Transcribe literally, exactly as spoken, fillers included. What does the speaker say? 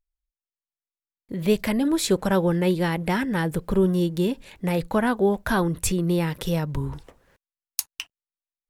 Thika nĩ mũciĩ ũkoragwo na iganda na thukuru nyingĩ na ĩkoragwo kaunti-inĩ ya Kiambu.